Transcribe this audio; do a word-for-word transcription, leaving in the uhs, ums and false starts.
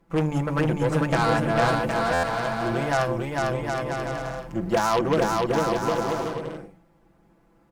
พรุ่งนี้มันไม่หยุดเทศกาลนะหรือยังหรือยังหยุดยาวด้วยยาวด้วย